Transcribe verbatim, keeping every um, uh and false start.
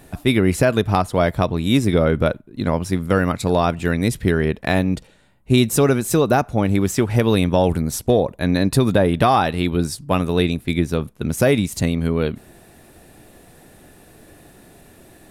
figure. He sadly passed away a couple of years ago, but, you know, obviously very much alive during this period. And he'd sort of, still at that point, he was still heavily involved in the sport. And until the day he died, he was one of the leading figures of the Mercedes team, who were